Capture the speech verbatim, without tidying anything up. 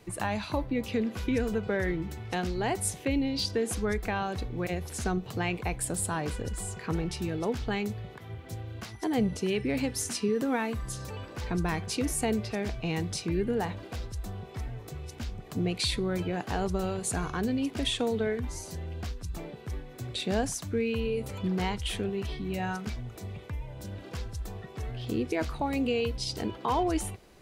I hope you can feel the burn. And let's finish this workout with some plank exercises. Come into your low plank and then dip your hips to the right. Come back to center and to the left. Make sure your elbows are underneath the shoulders. Just breathe naturally here. Keep your core engaged and always